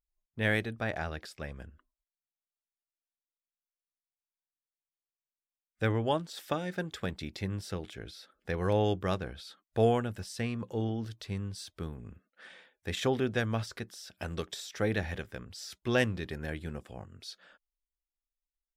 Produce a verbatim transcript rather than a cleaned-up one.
Narrated by Alex Lehman. There were once five and twenty tin soldiers. They were all brothers, born of the same old tin spoon. They shouldered their muskets and looked straight ahead of them, splendid in their uniforms.